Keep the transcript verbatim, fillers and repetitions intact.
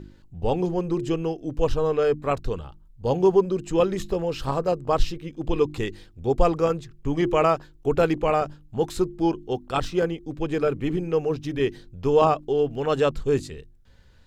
বঙ্গবন্ধুর জন্য উপাসনালয়ে প্রার্থনা। বঙ্গবন্ধুর চুয়াল্লিশতম শাহাদাৎ বার্ষিকী উপলক্ষে গোপালগঞ্জ, টুঙ্গিপাড়া, কোটালীপাড়া, মুকসুদপুর ও কাশিয়ানী উপজেলার বিভিন্ন মসজিদে দোয়া ও মোনাজাত হয়েছে।